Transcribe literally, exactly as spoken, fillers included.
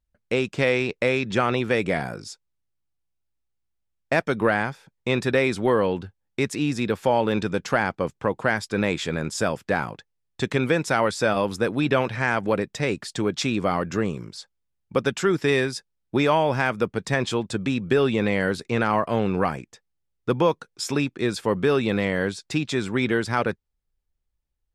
a k a. Johnny Vegas. Epigraph: in today's world, it's easy to fall into the trap of procrastination and self-doubt, to convince ourselves that we don't have what it takes to achieve our dreams. But the truth is, we all have the potential to be billionaires in our own right. The book, Sleep is for Billionaires, teaches readers how to